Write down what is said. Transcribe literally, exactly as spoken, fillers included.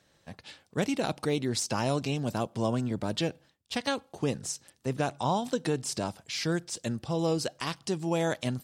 Ready to upgrade your style game without blowing your budget? Check out Quince. They've got all the good stuff, shirts and polos, activewear, and